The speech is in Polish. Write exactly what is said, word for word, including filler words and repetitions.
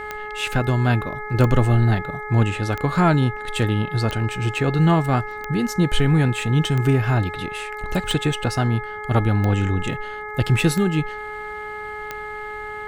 świadomego, dobrowolnego. Młodzi się zakochali, chcieli zacząć życie od nowa, więc nie przejmując się niczym, wyjechali gdzieś. Tak przecież czasami robią młodzi ludzie. Jak im się znudzi,